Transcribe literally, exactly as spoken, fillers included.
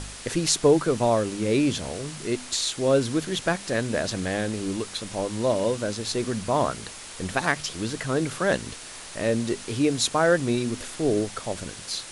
If he spoke of our liaison, it was with respect and as a man who looks upon love as a sacred bond. In fact, he was a kind friend, and he inspired me with full confidence.